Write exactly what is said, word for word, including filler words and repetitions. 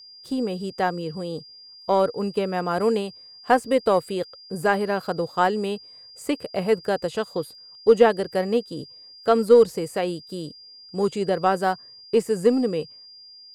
ہی میں ہی تعمیر ہوئیں اور ان کے معماروں نے حسب توفیق ظاہرہ خدوخال میں سکھ عہد کا تشخص اجاگر کرنے کی کمزور سے سعی کی موچی دروازہ اس ضمن میں